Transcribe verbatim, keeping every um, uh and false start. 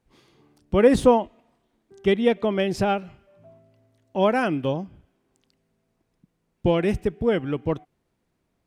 Por eso quería comenzar orando por este pueblo, por